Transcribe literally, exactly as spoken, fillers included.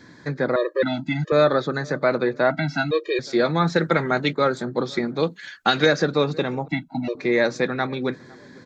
enterrar, pero tienes toda la razón en esa parte. Yo estaba pensando que si vamos a ser pragmáticos al cien por ciento, antes de hacer todo eso tenemos que como que hacer una muy buena